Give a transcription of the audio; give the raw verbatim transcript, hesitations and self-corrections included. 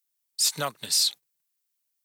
Snugness.